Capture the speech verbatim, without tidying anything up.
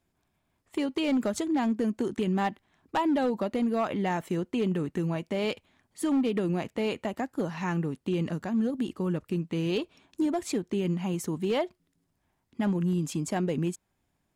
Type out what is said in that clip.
Phiếu tiền có chức năng tương tự tiền mặt, ban đầu có tên gọi là phiếu tiền đổi từ ngoại tệ, dùng để đổi ngoại tệ tại các cửa hàng đổi tiền ở các nước bị cô lập kinh tế như Bắc Triều Tiên hay Xô Viết. Năm một nghìn chín trăm bảy mươi chín,